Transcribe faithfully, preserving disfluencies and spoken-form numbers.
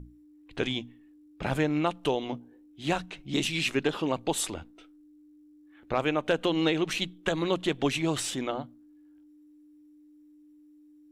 který právě na tom, jak Ježíš vydechl naposled, právě na této nejhlubší temnotě Božího Syna